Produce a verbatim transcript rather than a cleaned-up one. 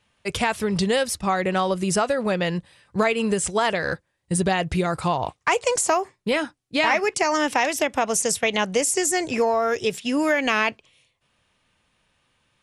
Catherine Deneuve's part and all of these other women writing this letter is a bad P R call. I think so. Yeah. Yeah. I would tell them if I was their publicist right now, this isn't your, if you are not